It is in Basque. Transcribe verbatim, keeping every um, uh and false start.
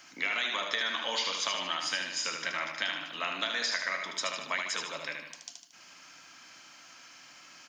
Garai batean oso ezaguna zen zelten artean, landare sakratutzat baitzeukaten.